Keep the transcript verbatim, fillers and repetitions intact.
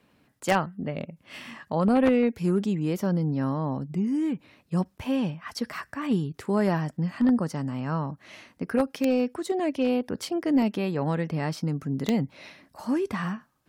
네. 언어를 배우기 위해서는요, 늘 옆에 아주 가까이 두어야 하는 거잖아요. 근데 그렇게 꾸준하게 또 친근하게 영어를 대하시는 분들은 거의 다